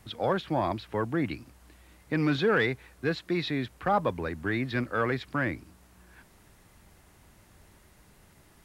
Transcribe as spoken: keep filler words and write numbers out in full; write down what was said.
or swamps for breeding. In Missouri, this species probably breeds in early spring.